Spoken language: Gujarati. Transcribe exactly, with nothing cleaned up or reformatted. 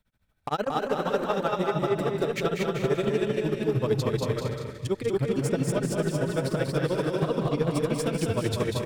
જો કે ઘણી સંસ્થા